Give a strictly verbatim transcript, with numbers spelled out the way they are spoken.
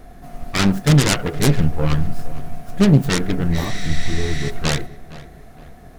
On standard application forms, students are given lots and fields with right.